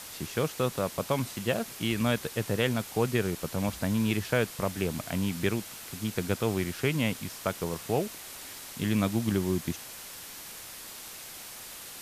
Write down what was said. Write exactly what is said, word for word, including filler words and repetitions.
еще что-то, а потом сидят, и, ну, это, это реально кодеры, потому что они не решают проблемы. Они берут какие-то готовые решения из Stack Overflow или нагугливают